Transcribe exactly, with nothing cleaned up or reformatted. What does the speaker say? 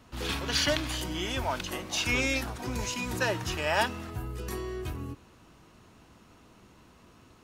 我的身体往前倾，重心在前。